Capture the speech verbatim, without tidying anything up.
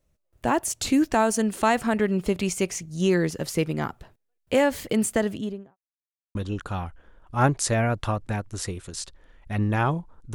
That's two thousand five hundred fifty-six years of saving up. If, instead of eating middle car, Aunt Sarah thought that the safest. And now